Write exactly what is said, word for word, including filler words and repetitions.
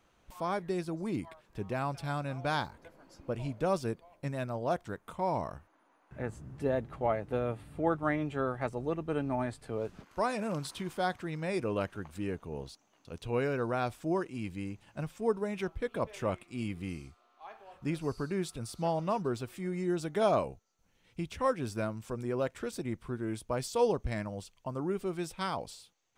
five days a week to downtown and back, but he does it in an electric car. It's dead quiet. The Ford Ranger has a little bit of noise to it. Brian owns two factory-made electric vehicles, a Toyota RAV four E V and a Ford Ranger pickup truck E V. These were produced in small numbers a few years ago. He charges them from the electricity produced by solar panels on the roof of his house.